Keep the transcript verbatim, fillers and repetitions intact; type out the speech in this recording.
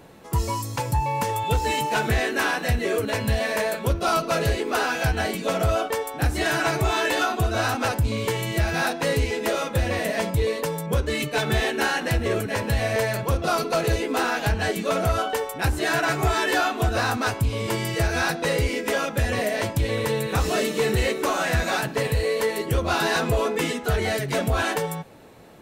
Mutikamena nene unene mutongoria imaga na igoro na ciara gwario muthamaki agateithio mbere aingi. Mutikamena nene unene mutongoria imaga na igoro na ciara gwario muthamaki agateithio mbere aingi. Kamuingi nikoyaga ndiri nyumba ya mumbi torie kimwe